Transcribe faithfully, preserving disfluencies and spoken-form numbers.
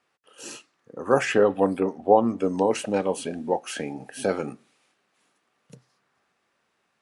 Russia won the, won the most medals in boxing, seven.